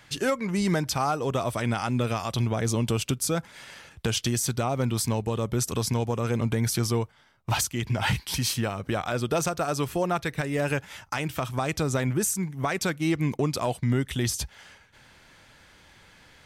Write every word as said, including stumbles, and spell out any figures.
irgendwie mental oder auf eine andere Art und Weise unterstütze, da stehst du da, wenn du Snowboarder bist oder Snowboarderin und denkst dir so, was geht denn eigentlich hier ab? Ja, also das hat er also vor nach der Karriere, einfach weiter sein Wissen weitergeben und auch möglichst